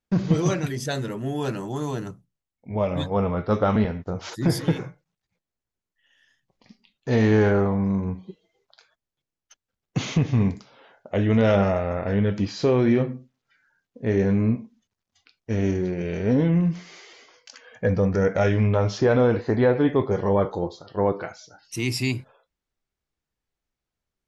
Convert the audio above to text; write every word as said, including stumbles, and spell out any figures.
Muy bueno, Lisandro, muy bueno, muy bueno. Bueno, bueno, me toca a mí entonces. Sí, sí. Em, hay una, hay un episodio en, eh, en donde hay un anciano del geriátrico que roba cosas, roba casas. Sí, sí.